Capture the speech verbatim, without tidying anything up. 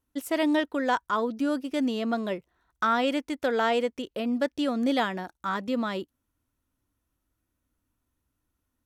മത്സരങ്ങൾക്കുള്ള ഔദ്യോഗിക നിയമങ്ങൾ ആയിരത്തിതൊള്ളായിരത്തിഎൺപത്തിയൊന്നിലാണ് ആദ്യമായി